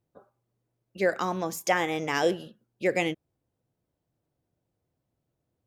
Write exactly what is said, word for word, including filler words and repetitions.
You're almost done, and now y you're gonna